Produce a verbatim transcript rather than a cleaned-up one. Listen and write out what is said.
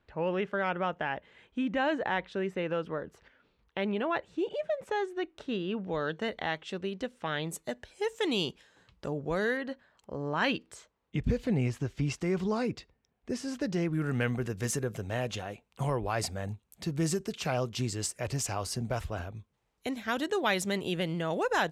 Totally forgot about that. He does actually say those words. And you know what? He even says the key word that actually defines Epiphany, the word light. Epiphany is the feast day of light. This is the day we remember the visit of the Magi, or wise men, to visit the child Jesus at his house in Bethlehem. And how did the wise men even know about